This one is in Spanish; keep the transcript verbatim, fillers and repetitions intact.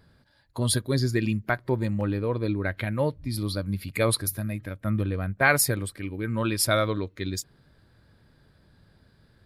consecuencias del impacto demoledor del huracán Otis, los damnificados que están ahí tratando de levantarse, a los que el gobierno no les ha dado lo que les